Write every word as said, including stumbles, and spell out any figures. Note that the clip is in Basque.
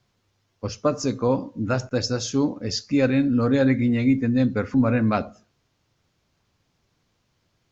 Ospatzeko, dasta ezazu ezkiaren lorearekin egiten den perfumearen bat.